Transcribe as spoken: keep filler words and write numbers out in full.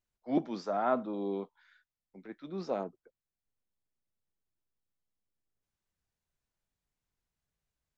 cubo usado, comprei tudo usado, cara.